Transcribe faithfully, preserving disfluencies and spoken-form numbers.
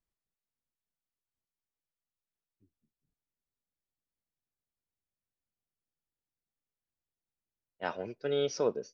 いや、本当にそうです